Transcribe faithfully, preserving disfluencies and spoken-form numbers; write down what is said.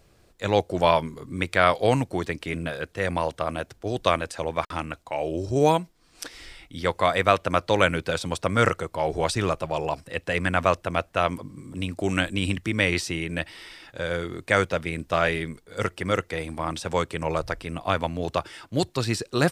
elokuva, mikä on kuitenkin teemaltaan, että puhutaan, että siellä on vähän kauhua, joka ei välttämättä ole nyt semmoista mörkökauhua sillä tavalla, että ei mennä välttämättä niin kuin niihin pimeisiin ö, käytäviin tai örkkimörkeihin, vaan se voikin olla jotakin aivan muuta. Mutta siis